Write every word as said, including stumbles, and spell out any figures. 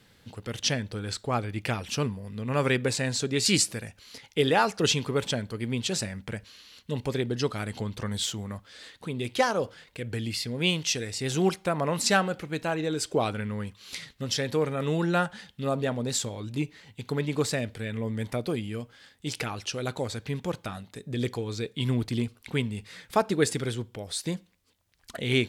cinque per cento delle squadre di calcio al mondo non avrebbe senso di esistere e l'altro cinque per cento che vince sempre non potrebbe giocare contro nessuno. Quindi è chiaro che è bellissimo vincere, si esulta, ma non siamo i proprietari delle squadre noi. Non ce ne torna nulla, non abbiamo dei soldi e, come dico sempre, non l'ho inventato io, il calcio è la cosa più importante delle cose inutili. Quindi fatti questi presupposti e